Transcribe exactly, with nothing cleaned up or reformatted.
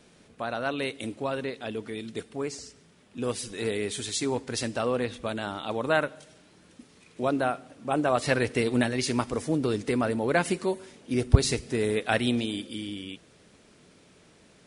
para darle encuadre a lo que después los eh, sucesivos presentadores van a abordar. Wanda, Wanda va a hacer este, un análisis más profundo del tema demográfico y después este, Arim y, y